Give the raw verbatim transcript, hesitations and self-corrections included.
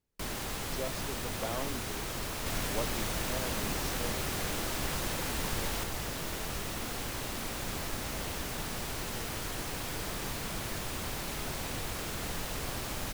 just at the boundary of what we can say.